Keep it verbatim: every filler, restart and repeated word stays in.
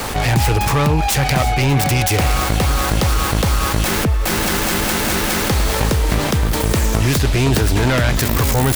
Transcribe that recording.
And for the pro, check out Beams D J. Use the Beams as an interactive performance